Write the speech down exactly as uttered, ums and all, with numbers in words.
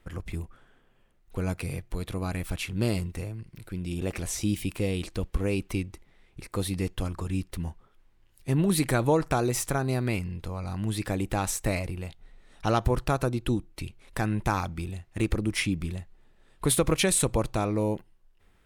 per lo più, quella che puoi trovare facilmente, quindi le classifiche, il top rated, il cosiddetto algoritmo. È musica volta all'estraneamento, alla musicalità sterile, alla portata di tutti, cantabile, riproducibile. Questo processo porta allo